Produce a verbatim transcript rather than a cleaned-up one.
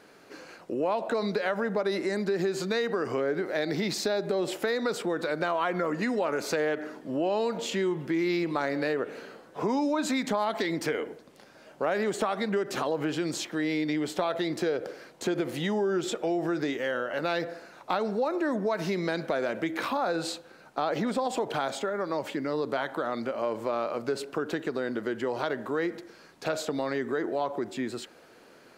welcomed everybody into his neighborhood, and he said those famous words, and now I know you want to say it, won't you be my neighbor? Who was he talking to? Right? He was talking to a television screen. He was talking to, to the viewers over the air. And I, I wonder what he meant by that, because uh, he was also a pastor. I don't know if you know the background of, uh, of this particular individual. Had a great testimony, a great walk with Jesus.